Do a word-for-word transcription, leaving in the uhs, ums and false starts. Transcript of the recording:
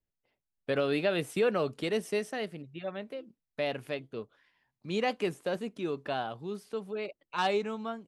Pero dígame sí o no, ¿quieres esa definitivamente? Perfecto. Mira que estás equivocada. Justo fue Iron Man